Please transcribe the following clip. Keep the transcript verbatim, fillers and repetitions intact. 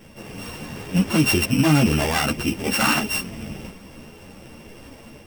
It punches mud in a lot of people's eyes.